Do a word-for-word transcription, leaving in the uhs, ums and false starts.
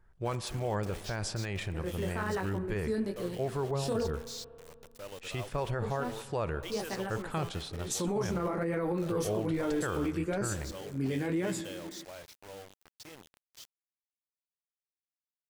Once more, the fascination of the man grew big, overwhelmed her. She felt her heart flutter, her consciousness swim, her old terror returning.